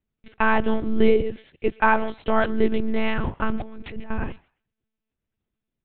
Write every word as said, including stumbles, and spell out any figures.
If I don't live, if I don't start living now, I'm going to die.